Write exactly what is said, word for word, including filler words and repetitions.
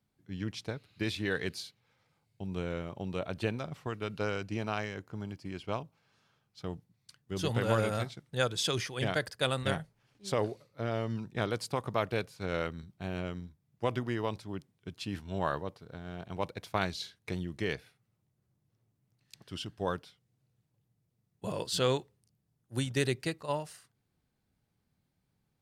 a huge step. This year, it's on the on the agenda for the, the D and I community as well. So we'll so pay the, more attention. Yeah, the social impact yeah. calendar. Yeah. Yeah. So um, yeah, let's talk about that. Um, um, what do we want to achieve more? What uh, and what advice can you give to support? Well, so we did a kickoff